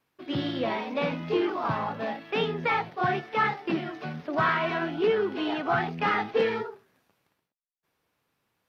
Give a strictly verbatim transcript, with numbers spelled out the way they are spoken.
Be an end to all the things that Boy Scouts do. So why don't you be a Boy Scout too?